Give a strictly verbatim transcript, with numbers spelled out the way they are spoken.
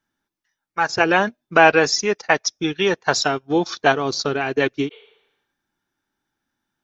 مثلاً بررسی تطبیقی تصوف در آثار ادبی